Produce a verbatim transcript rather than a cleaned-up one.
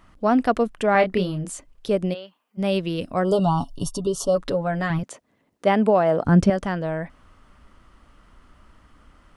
One cup of dried beans, kidney, navy, or lima is to be soaked overnight, then boil until tender.